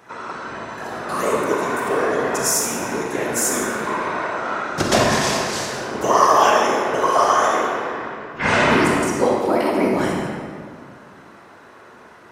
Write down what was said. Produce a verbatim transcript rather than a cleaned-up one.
I am looking forward to seeing you again soon. Bye, bye. Happy to school for everyone.